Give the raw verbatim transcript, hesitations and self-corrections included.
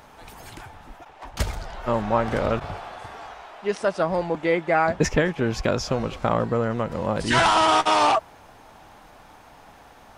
Oh my god. You're such a homo gay guy. This character's got so much power, brother. I'm not gonna lie to you. Shut up!